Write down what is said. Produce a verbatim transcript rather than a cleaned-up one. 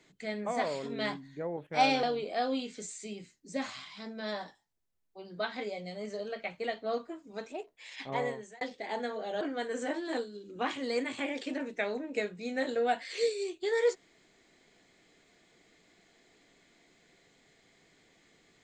كان اه زحمة الجو فعلا. قوي قوي في الصيف، زحمة. والبحر يعني انا عايزه اقول لك، احكي لك موقف مضحك. انا اه نزلت انا وقرايبي، اول ما نزلنا البحر لقينا حاجه كده بتعوم جنبينا، اللي هو يا نهار